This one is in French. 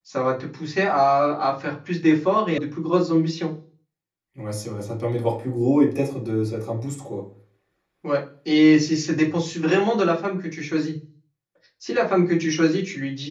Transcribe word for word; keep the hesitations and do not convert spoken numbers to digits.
Ça va te pousser à, à faire plus d'efforts et de plus grosses ambitions. Ouais, c'est vrai, ça te permet de voir plus gros et peut-être de, ça va être un boost, quoi. Ouais. Et si ça dépend vraiment de la femme que tu choisis. Si la femme que tu choisis, tu lui dis